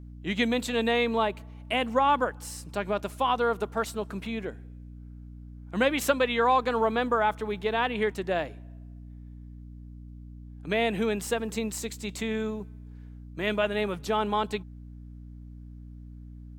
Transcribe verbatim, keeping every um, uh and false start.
You can mention a name like Ed Roberts. I'm talking about the father of the personal computer. Or maybe somebody you're all going to remember after we get out of here today. A man who in seventeen sixty-two, a man by the name of John Montague,